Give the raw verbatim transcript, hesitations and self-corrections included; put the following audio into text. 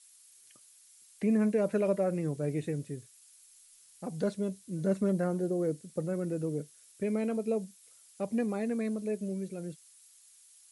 तीन घंटे आपसे लगातार नहीं हो पाएगी सेम चीज़। आप दस मिनट दस मिनट ध्यान दे दोगे, पंद्रह मिनट दे दोगे, फिर मैंने मतलब अपने माइंड में ही मतलब एक मूवी चलानी